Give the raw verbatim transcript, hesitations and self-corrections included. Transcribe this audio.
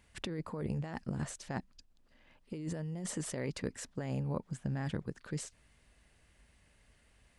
After recording that last fact, it is unnecessary to explain what was the matter with Christie.